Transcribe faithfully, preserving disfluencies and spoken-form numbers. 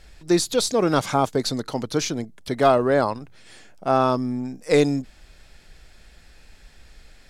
There's just not enough halfbacks in the competition to go around. Um, and